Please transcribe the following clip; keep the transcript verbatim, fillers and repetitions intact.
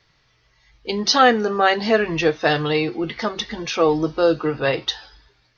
In time the Meinheringer family would come to control the burgravate.